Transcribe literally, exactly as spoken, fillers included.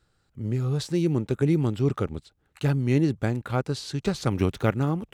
مےٚ ٲس نہٕ یہ منتقلی منظور کٔرمٕژ۔ کیٛاہ میٲنس بینک کھاتس سۭتۍ چھا سمجھوتہٕ کرنہٕ آمُت؟